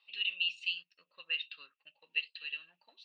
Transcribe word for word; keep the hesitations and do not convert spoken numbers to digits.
Dormir sem o cobertor, com cobertor eu não consigo.